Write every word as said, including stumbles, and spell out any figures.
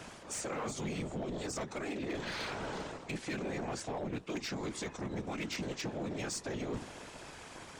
сразу его не закрыли. Эфирные масла улетучиваются, кроме горечи ничего не остается.